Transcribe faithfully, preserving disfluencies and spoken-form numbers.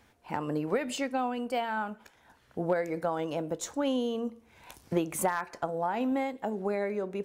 how many ribs you're going down, where you're going in between, the exact alignment of where you'll be